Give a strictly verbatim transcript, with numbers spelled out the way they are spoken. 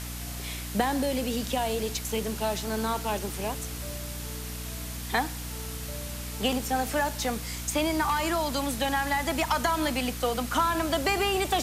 Ben böyle bir hikayeyle çıksaydım karşına ne yapardın Fırat? Ha? Gelip sana Fırat'cığım seninle ayrı olduğumuz dönemlerde bir adamla birlikte oldum. Karnımda bebeğini taşıdım.